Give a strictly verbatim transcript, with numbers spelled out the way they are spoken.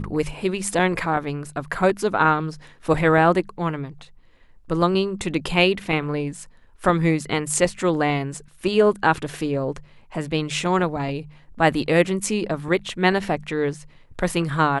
with heavy stone carvings of coats of arms for heraldic ornament, belonging to decayed families from whose ancestral lands field after field has been shorn away by the urgency of rich manufacturers pressing hard